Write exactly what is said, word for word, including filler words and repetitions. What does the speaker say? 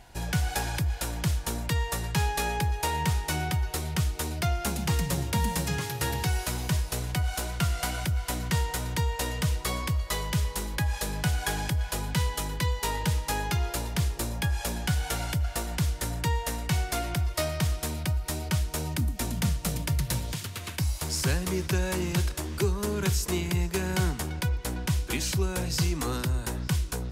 Заметает город снегом, пришла зима.